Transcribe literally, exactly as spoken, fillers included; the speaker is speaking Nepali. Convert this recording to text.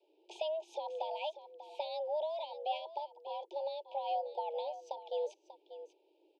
सिंह शब्दलाई साँघुरो र व्यापक अर्थमा प्रयोग गर्न सकिन्छ।